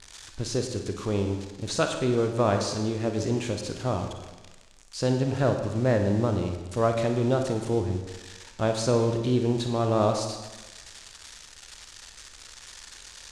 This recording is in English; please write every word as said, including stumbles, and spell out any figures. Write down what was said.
persisted the queen. If such be your advice, and you have his interest at heart, send him help of men and money, for I can do nothing for him. I have sold even to my last